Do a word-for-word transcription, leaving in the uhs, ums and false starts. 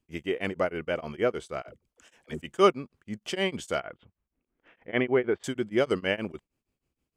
he could get anybody to bet on the other side. And if he couldn't, he'd change sides. Any way that suited the other man would